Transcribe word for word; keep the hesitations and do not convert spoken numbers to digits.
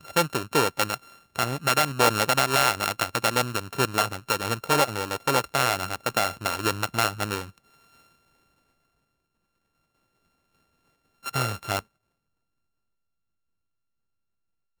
เส้นศูนย์สูตรกันเนี่ยทั้งด้านบนแล้วก็ด้านล่างนะอากาศก็จะเริ่มเย็นขึ้นเราสังเกตอย่างเช่นขั้วโลกเหนือและขั้วโลกใต้นะครับก็จะหนาวเย็นมากๆนั่นเองครับ